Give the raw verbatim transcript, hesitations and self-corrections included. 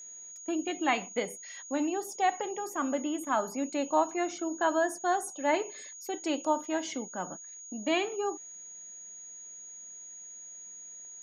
Think it like this. When you step into somebody's house, you take off your shoe covers first, right? So take off your shoe cover. Then you